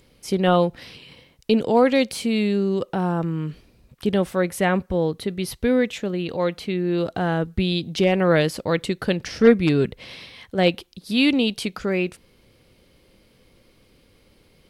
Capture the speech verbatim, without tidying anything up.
You know, in order to, um, you know, for example, to be spiritually or to uh, be generous or to contribute, like you need to create